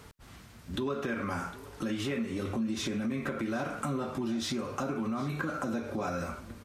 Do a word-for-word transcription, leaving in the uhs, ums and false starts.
Dur a terme la higiene i el condicionament capil·lar en la posició ergonòmica adequada.